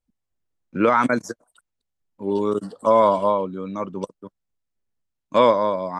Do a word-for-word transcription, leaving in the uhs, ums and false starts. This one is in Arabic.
اللي هو عمل زي و... اه اه ليوناردو برضه. اه اه اه